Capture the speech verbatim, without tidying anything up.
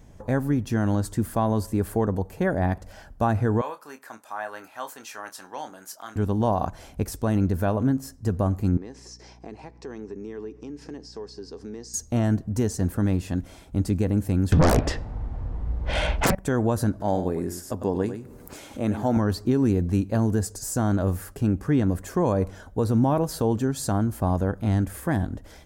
every journalist who follows the Affordable Care Act by heroically compiling health insurance enrollments under the law, explaining developments, debunking myths, and hectoring the nearly infinite sources of mis- and disinformation into getting things right. Hector wasn't always a bully. In Homer's Iliad, the eldest son of King Priam of Troy was a model soldier, son, father, and friend.